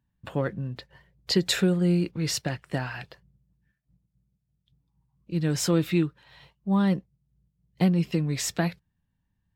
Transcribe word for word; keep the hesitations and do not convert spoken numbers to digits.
important to truly respect that. You know, so if you want anything respect